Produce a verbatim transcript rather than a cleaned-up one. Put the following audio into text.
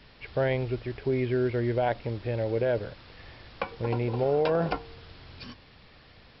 springs with your tweezers or your vacuum pen or whatever. When you need more,